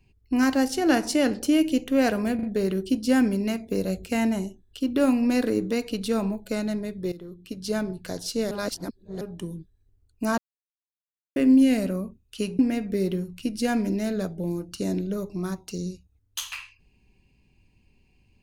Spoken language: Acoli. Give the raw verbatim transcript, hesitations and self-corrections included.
Ngat acel acel tye ki twero me bedo ki jamine pire kene ki dong me ribe ki jo mukene me bedo ki jami kacel dul. Ngat pe myero ki me bedo ki jamine labongo tyen lok matir.